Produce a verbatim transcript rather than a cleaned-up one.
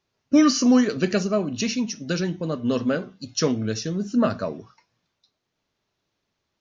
"Puls mój wykazywał dziesięć uderzeń ponad normę i ciągle się wzmagał."